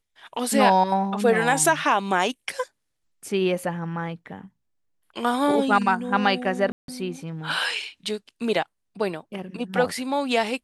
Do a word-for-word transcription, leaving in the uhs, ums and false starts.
O sea, No, ¿fueron hasta no. Jamaica? Sí, esa Jamaica. Uf, Ay, Jama- Jamaica es no. hermosísimo. Yo, mira, bueno, mi Hermoso. próximo viaje